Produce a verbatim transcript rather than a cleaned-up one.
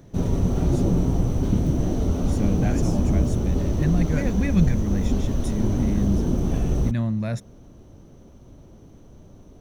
So, so that's how I'll try to spin it. And like we have, we have a good relationship too, and you know, unless